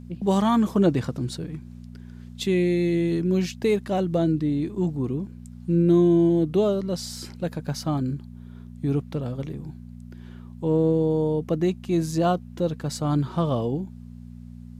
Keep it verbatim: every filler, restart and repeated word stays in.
بحران خو نه دی ختم شوی چې موږ تیر کال باندې وګورو نو دوولس لکه کسان یورپ ته راغلي وو او په دې کې زیاتر کسان هغه وو